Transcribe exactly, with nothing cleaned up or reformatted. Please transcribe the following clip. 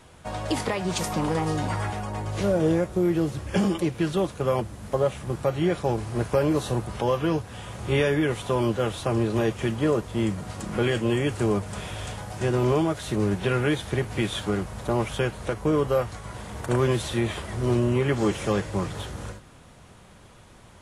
И в трагические мгновения. Да, я увидел эпизод, когда он подошел, подъехал, наклонился, руку положил, и я вижу, что он даже сам не знает, что делать, и бледный вид его. Я думаю, ну, Максим, держись, крепись, говорю, потому что это такой удар вынести, ну, не любой человек может.